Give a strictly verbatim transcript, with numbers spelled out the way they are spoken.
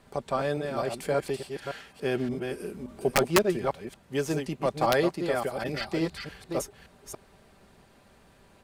Parteien leichtfertig ähm, propagiert wird. Wir sind die Partei, die dafür einsteht, dass